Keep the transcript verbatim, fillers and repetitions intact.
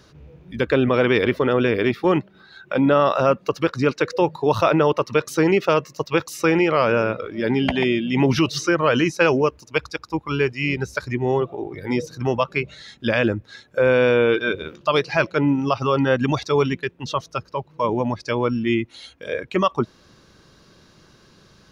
اذا كان المغاربه يعرفون او لا يعرفون ان هذا التطبيق ديال تيك توك واخا انه تطبيق صيني، فهذا التطبيق الصيني راه يعني اللي اللي موجود في الصين راه ليس هو التطبيق تيك توك الذي نستخدمه يعني يستخدمه باقي العالم. بطبيعه الحال كنلاحظوا ان هذا المحتوى اللي كيتنشر في تيك توك فهو محتوى اللي كما قلت